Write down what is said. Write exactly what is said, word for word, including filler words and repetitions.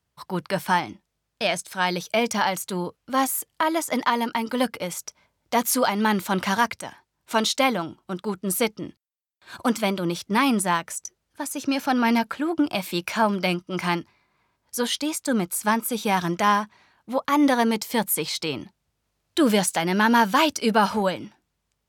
gut gefallen. Er ist freilich älter als du, was alles in allem ein Glück ist. Dazu ein Mann von Charakter, von Stellung und guten Sitten. Und wenn du nicht Nein sagst, was ich mir von meiner klugen Effi kaum denken kann, so stehst du mit zwanzig Jahren da, wo andere mit vierzig stehen. Du wirst deine Mama weit überholen.